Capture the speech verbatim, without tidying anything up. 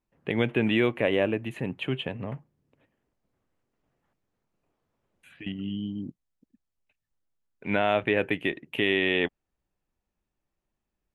Tengo entendido que allá les dicen chuches, ¿no? Sí. Nada, fíjate que, que